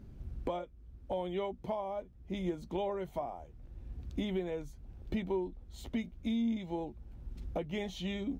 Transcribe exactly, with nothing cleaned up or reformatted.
but on your part he is glorified. Even as people speak evil against you,